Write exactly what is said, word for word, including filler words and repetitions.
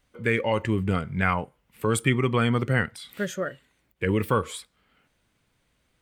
they ought to have done. Now, first people to blame are the parents. For sure. They were the first.